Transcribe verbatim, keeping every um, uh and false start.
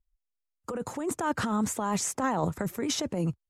Go to quince.com slash style for free shipping